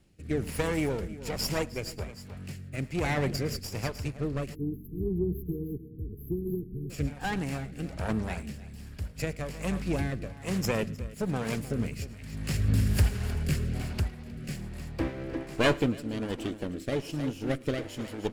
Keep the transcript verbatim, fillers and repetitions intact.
You're very own, just like this one. N P R exists to help people like you hear your story, hear your passion on air and online. Check out N P R dot N Z for more information. Welcome to Minority Conversations, recollections of the